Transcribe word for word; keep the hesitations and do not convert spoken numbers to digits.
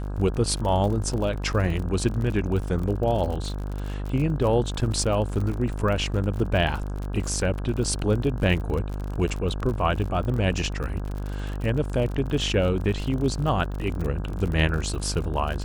with a small and select train, was admitted within the walls. He indulged himself in the refreshment of the bath, accepted a splendid banquet, which was provided by the magistrate, and affected to show that he was not ignorant of the manners of civilized